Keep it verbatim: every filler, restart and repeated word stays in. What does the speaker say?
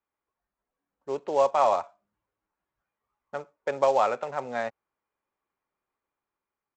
รู้ตัวเปล่าอ่ะนั่นเป็นเบาหวานแล้วต้องทำไง